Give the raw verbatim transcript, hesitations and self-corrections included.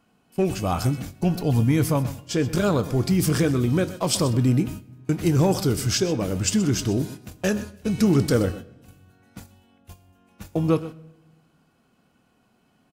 Volkswagen komt onder meer van centrale portiervergrendeling met afstandsbediening, een in hoogte verstelbare bestuurdersstoel en een toerenteller. Omdat